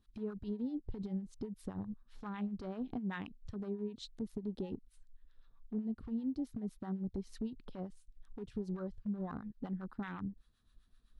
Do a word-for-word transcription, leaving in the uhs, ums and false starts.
The obedient pigeons did so, flying day and night till they reached the city gates, when the queen dismissed them with a sweet kiss, which was worth more than her crown.